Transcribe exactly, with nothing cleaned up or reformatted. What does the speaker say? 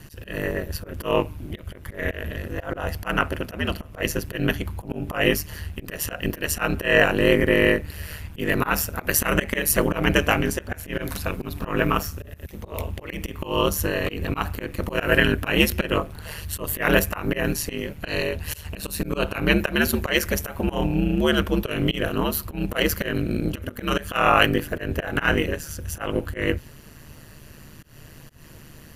eh, sobre todo yo creo que de habla hispana, pero también otros países, ven México como un país interesa- interesante, alegre y demás, a pesar de que seguramente también se perciben pues, algunos problemas eh, tipo políticos eh, y demás que, que puede haber en el país, pero sociales también, sí, eh, eso sin duda. También, también es un país que está como muy en el punto de mira, ¿no? Es como un país que yo creo que no deja indiferente a nadie, es, es algo que